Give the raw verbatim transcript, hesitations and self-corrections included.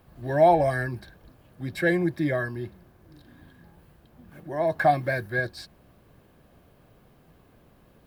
We're all armed. We train with the Army. We're all combat vets.